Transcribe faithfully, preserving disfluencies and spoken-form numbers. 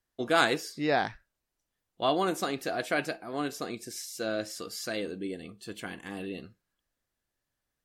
Well, guys. Yeah. Well, I wanted something to. I tried to. I wanted something to uh, sort of say at the beginning to try and add in.